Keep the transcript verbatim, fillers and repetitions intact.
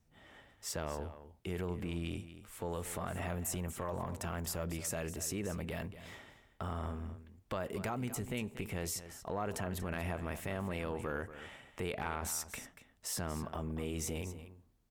So it'll be full of fun. I haven't seen them for a long time, so I'd be excited to see them again. Um, but it got me to think, because a lot of times when I have my family over, they ask some amazing